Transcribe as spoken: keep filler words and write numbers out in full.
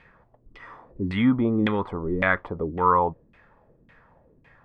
is you being able to react to the world